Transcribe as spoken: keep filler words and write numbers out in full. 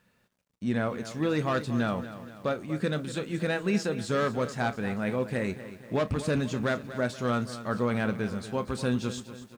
You know, it's really hard to know, but you can observe, you can at least observe what's happening. Like, okay, what percentage of rep restaurants are going out of business? What percentage of